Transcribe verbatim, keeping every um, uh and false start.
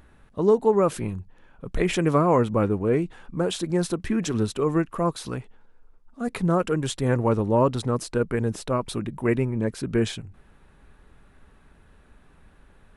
A local ruffian, a patient of ours, by the way, matched against a pugilist over at Croxley. I cannot understand why the law does not step in and stop so degrading an exhibition.